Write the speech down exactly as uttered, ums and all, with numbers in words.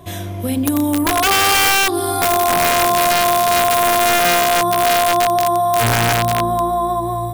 When you're all alone,